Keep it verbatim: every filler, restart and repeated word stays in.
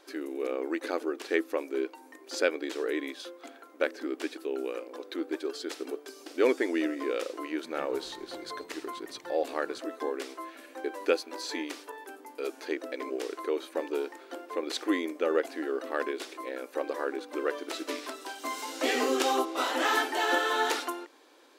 to uh, recover tape from the seventies or eighties back to the digital uh, or to a digital system. But the only thing we uh, we use now is, is, is computers. It's all hard disk recording. It doesn't see uh, tape anymore. It goes from the from the screen direct to your hard disk, and from the hard disk direct to the C D.